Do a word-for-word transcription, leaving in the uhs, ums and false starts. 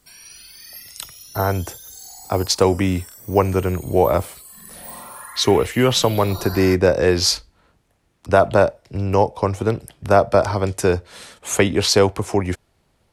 and I would still be wondering what if. So if you're someone today that is that bit not confident, that bit having to fight yourself before you